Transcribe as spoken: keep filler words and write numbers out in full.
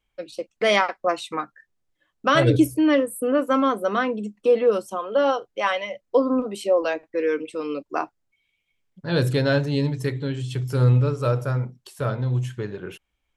bir şekilde yaklaşmak. Ben Evet. ikisinin arasında zaman zaman gidip geliyorsam da yani olumlu bir şey olarak görüyorum çoğunlukla. Evet, genelde yeni bir teknoloji çıktığında zaten iki tane uç belirir.